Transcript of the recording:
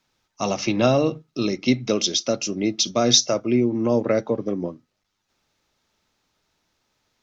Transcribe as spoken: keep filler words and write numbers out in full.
A la final, l'equip dels Estats Units va establir un nou rècord del món.